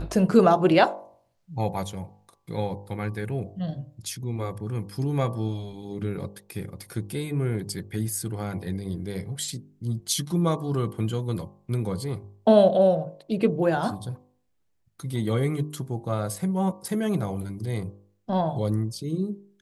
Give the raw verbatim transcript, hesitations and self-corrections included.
같은 그 마블이야? 어, 맞아. 어, 너 말대로 응. 지구마블은 부루마블을 어떻게, 어떻게 그 게임을 이제 베이스로 한 예능인데 혹시 이 지구마블을 본 적은 없는 거지? 어, 어. 이게 뭐야? 진짜? 그게 여행 유튜버가 세 명, 세 명이 나오는데 어, 원지,